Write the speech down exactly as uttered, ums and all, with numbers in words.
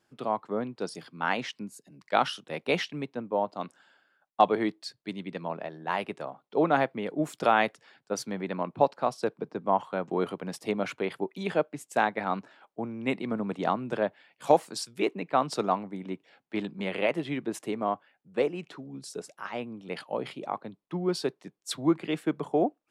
daran gewöhnt, dass ich meistens einen Gast oder eine Gästin mit an Bord habe. Aber heute bin ich wieder mal alleine da. Die Ona hat mir aufgetragen, dass wir wieder mal einen Podcast machen, wo ich über ein Thema spreche, wo ich etwas zu sagen habe und nicht immer nur die anderen. Ich hoffe, es wird nicht ganz so langweilig, weil wir reden heute über das Thema, welche Tools das eigentlich eure Agentur sollte Zugriff bekommen.